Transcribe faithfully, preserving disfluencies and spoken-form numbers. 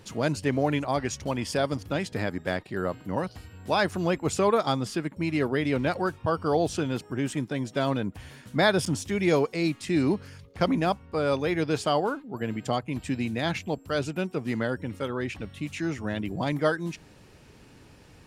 It's Wednesday morning, August twenty-seventh. Nice to have you back here up north. Live from Lake Wissota on the Civic Media Radio Network. Parker Olson is producing things down in Madison Studio A two. Coming up uh, later this hour, we're going to be talking to the National President of the American Federation of Teachers, Randi Weingarten.